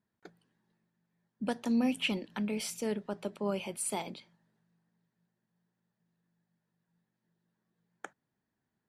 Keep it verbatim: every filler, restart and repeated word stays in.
But the merchant understood what the boy had said.